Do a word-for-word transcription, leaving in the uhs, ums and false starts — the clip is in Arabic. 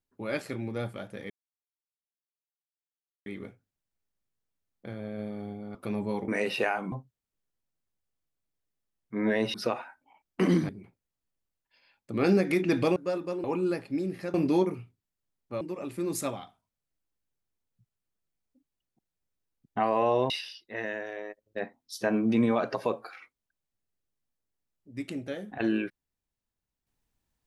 واخر مدافع تقريبا. آه كانافارو. ماشي يا عم. ماشي صح. طب ما انك جيت لي البالون بقى البالون اقول لك مين خد بالون دور في دور ألفين وسبعة. اه آه، استنى اديني وقت افكر. ديك انت.